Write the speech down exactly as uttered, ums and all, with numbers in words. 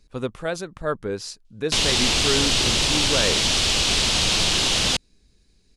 For the present purpose, this may be proved in two ways.